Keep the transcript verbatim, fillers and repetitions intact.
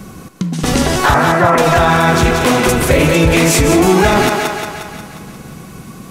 A maldade quando vem ninguém segura.